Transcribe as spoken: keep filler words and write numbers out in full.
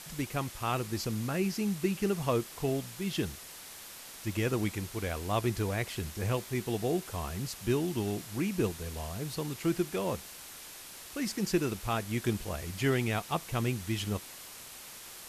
to become part of this amazing beacon of hope called Vision. Together we can put our love into action to help people of all kinds build or rebuild their lives on the truth of God. Please consider the part you can play during our upcoming Vision of